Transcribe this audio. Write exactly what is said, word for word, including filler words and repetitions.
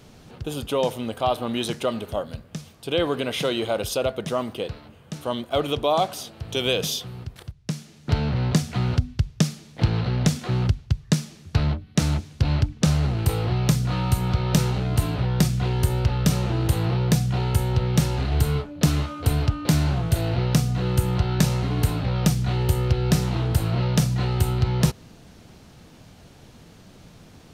This is Joel from the Cosmo Music Drum Department. Today we're going to show you how to set up a drum kit, from out of the box to this.